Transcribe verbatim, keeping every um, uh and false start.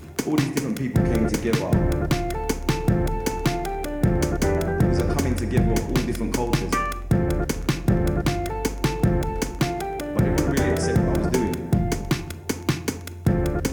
all these different people came together. It was a coming together of all different cultures. But they wouldn't really accept what I was doing.